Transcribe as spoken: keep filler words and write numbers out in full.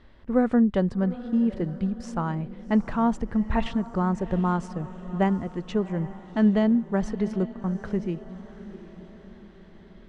The reverend gentleman heaved a deep sigh, and cast a compassionate glance at the master, then at the children, and then rested his look on Clytie.